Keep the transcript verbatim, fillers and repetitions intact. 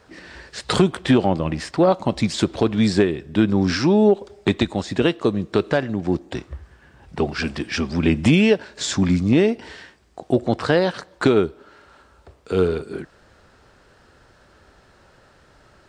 structurant dans l'histoire, quand il se produisait de nos jours, était considéré comme une totale nouveauté. Donc je, je voulais dire, souligner, au contraire, que euh,